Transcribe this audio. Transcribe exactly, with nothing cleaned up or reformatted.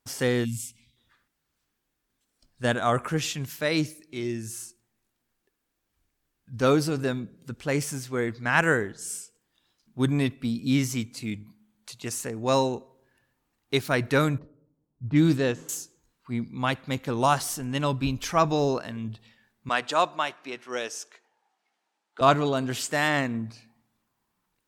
says that our Christian faith is, those are the, the places where it matters. Wouldn't it be easy to, to just say, well, if I don't do this, we might make a loss and then I'll be in trouble and my job might be at risk. God will understand.